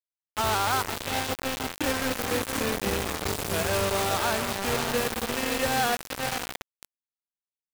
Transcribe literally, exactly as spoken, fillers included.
عن كل السنين وعن كل الليالي